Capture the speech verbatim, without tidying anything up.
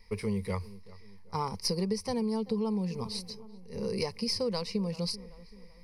Kočovníka. A co kdybyste neměl tuhle možnost? Jaký jsou další možnosti?